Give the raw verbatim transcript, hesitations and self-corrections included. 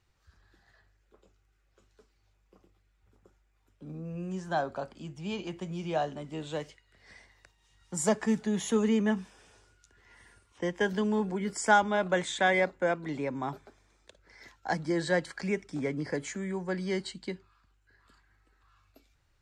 Не знаю как. И дверь это нереально держать закрытую все время. Это, думаю, будет самая большая проблема. А держать в клетке я не хочу ее в вольерчике.